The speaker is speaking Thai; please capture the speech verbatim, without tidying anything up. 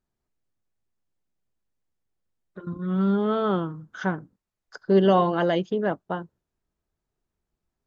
อ๋อค่ะคือลองอะไรที่แบบว่า